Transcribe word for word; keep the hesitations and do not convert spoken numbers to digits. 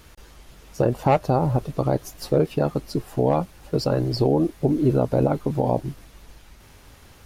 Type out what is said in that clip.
Sein Vater hatte bereits zwölf Jahre zuvor für seinen Sohn um Isabella geworben.